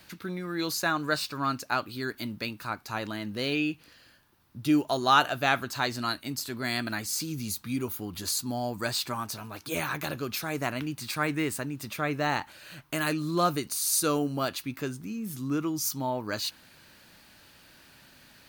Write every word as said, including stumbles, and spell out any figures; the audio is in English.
Entrepreneurial Sound restaurants out here in Bangkok, Thailand. They do a lot of advertising on Instagram, and I see these beautiful, just small restaurants, and I'm like, yeah, I gotta go try that. I need to try this. I need to try that. And I love it so much because these little small restaurants